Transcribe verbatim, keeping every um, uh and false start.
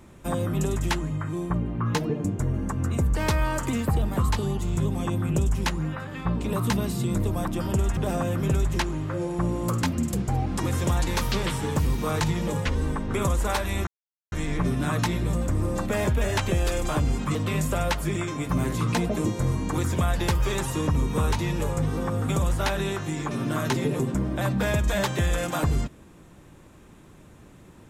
I'm in love if therapy tell my story, oh my, I'm in love kill it to my shit, to my jam, I'm in love with my face, nobody know. Be on side, be Ronaldinho. Pepe, man, be this starty with my chiquito. With my face, nobody know. Be on side, be Ronaldinho. And Pepe, man.